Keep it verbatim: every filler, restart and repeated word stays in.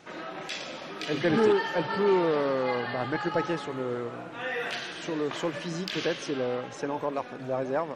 Elle peut, elle peut euh, bah, mettre le paquet sur le, sur le, sur le physique peut-être, si elle, si elle a encore de la, de la réserve.